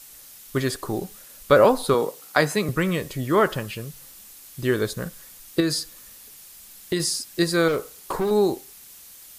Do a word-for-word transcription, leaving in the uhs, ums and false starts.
which is cool. But also, I think bringing it to your attention, dear listener, is is is a cool